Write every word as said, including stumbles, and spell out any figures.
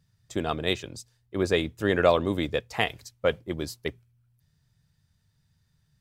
two nominations. It was a three hundred dollar movie that tanked, but it was... They